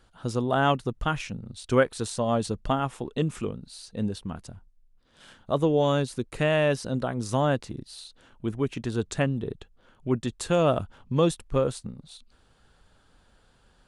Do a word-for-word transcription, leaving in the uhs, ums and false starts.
has allowed the passions to exercise a powerful influence in this matter. Otherwise, the cares and anxieties with which it is attended would deter most persons